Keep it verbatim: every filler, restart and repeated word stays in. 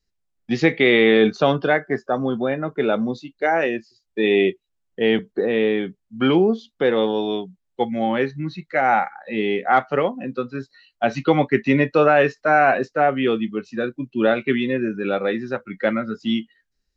Dice que el soundtrack está muy bueno, que la música es este eh, eh, blues, pero como es música eh, afro, entonces así como que tiene toda esta, esta biodiversidad cultural que viene desde las raíces africanas, así